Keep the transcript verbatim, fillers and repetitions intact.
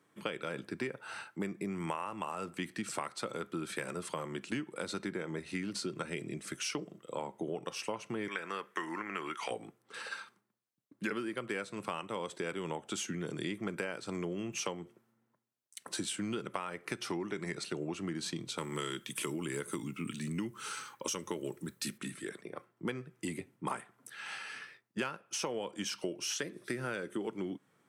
bredt og alt det der, men en meget, meget vigtig faktor er blevet fjernet fra mit liv, altså det der med hele tiden at have en infektion og gå rundt og slås med et eller andet og bøvle med noget i kroppen. Jeg ved ikke, om det er sådan for andre også, det er det jo nok tilsyneladende ikke, men der er altså nogen, som tilsyneladende bare ikke kan tåle den her sklerosemedicin, som øh, de kloge læger kan udbyde lige nu, og som går rundt med de bivirkninger. Men ikke mig. Jeg sover i skrå seng, det har jeg gjort nu